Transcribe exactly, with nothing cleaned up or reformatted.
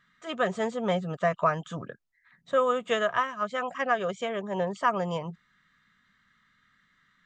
自己本身是没怎么在关注的，所以我就觉得，哎，好像看到有些人可能上了年